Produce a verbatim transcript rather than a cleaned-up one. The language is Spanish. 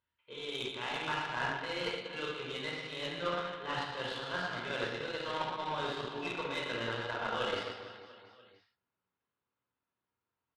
Eh, caen bastante lo que viene siendo las personas mayores. Creo que son como de su público meta de los estafadores.